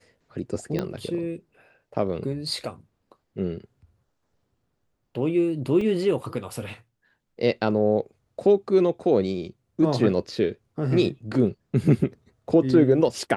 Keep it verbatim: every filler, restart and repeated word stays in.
割と好きなんだけど。多分。軍師官。うん。どういう、どういう字を書くのそれ。え、あの、航空の航に宇宙の宙に軍。甲虫軍の士官